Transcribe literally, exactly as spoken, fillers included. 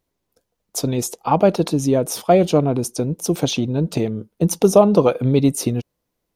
Zunächst arbeitete sie als freie Journalistin zu verschiedenen Themen, insbesondere im medizinischen.